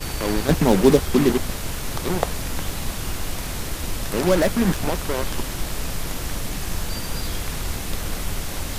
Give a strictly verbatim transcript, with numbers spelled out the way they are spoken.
مكونات موجودة في كل بيت. هو الاكل مش مصر اصلا.